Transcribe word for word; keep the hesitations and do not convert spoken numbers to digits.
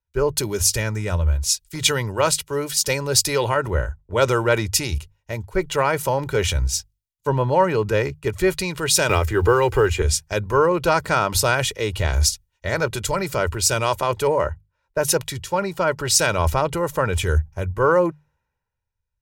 Built to withstand the elements, featuring rust-proof stainless steel hardware, weather-ready teak, and quick-dry foam cushions. For Memorial Day, get fifteen percent off your Burrow purchase at burrow.com slash ACAST and up to twenty-five percent off outdoor. That's up to twenty-five percent off outdoor furniture at Burrow.